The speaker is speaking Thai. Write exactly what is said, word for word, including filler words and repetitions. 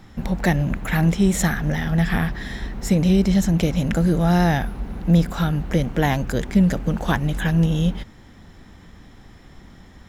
พบกันครั้งที่สามแล้วนะคะสิ่งที่ดิฉันสังเกตเห็นก็คือว่ามีความเปลี่ยนแปลงเกิดขึ้นกับคุณขวัญในครั้งนี้